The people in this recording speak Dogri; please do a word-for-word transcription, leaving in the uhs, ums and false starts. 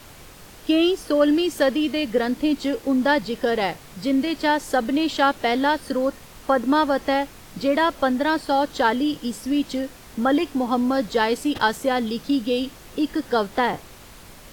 केईं सोह्लमीं सदी दे ग्रंथें च उं'दा जिकर ऐ, जिं'दे चा सभनें शा पैह्‌ला स्रोत पद्मावत ऐ, जेह्‌ड़ा पंदरां सौ चाली ईस्वी च मलिक मुहम्मद जायसी आसेआ लिखी गेई इक कविता ऐ।